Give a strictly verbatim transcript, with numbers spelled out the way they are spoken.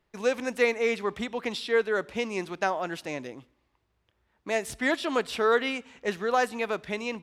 We live in a day and age where people can share their opinions without understanding. Man, spiritual maturity is realizing you have an opinion,